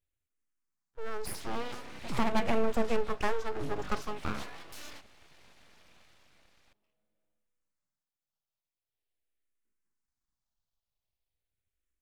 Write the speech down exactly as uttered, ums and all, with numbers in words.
No sé, estaré en mucho tiempo pensando en estar sentada.